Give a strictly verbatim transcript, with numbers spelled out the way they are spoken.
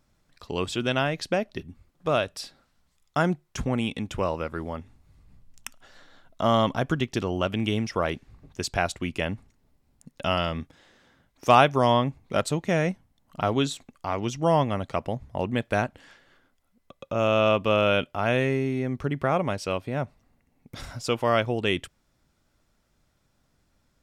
Closer than I expected. But I'm twenty and twelve, everyone. Um, I predicted eleven games right this past weekend. Um, five wrong. That's okay. I was I was wrong on a couple. I'll admit that. Uh, but I am pretty proud of myself. Yeah. So far, I hold a